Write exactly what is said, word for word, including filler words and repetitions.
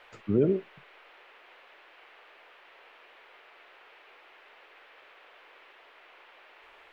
Tıklıyor mu?